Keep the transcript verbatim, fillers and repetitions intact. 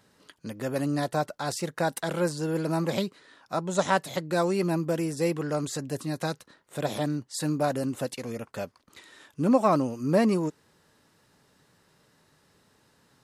ንገበነኛታት ኣሲርካ ጠርዝ ዝብል መምርሒ ኣብ ብዙሓት ሕጋዊ መንበሪ ዘይብሎም ስደተኛታት ፍርሕን ስምባድን ፈጢሩ ይርከብ። ንምዃኑ መን